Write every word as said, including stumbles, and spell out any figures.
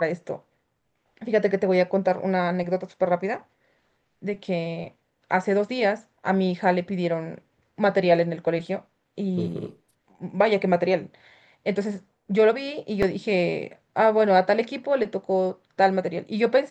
esto. Fíjate que te voy a contar una anécdota súper rápida de que hace dos días a mi hija le pidieron material en el colegio y Ujú. vaya qué material. Entonces yo lo vi y yo dije, ah, bueno, a tal equipo le tocó tal material. Y yo pensé